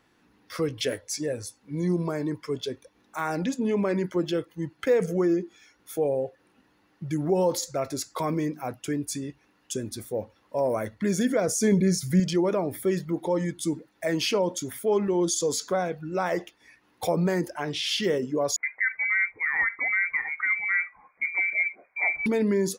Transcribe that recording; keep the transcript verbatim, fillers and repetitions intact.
project, yes, new mining project. And this new mining project will pave way for the world that is coming at twenty twenty-four. All right, please, if you are seeing this video, whether on Facebook or YouTube, ensure to follow, subscribe, like, comment, and share. You are means